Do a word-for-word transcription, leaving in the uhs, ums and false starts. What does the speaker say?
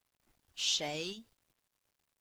谁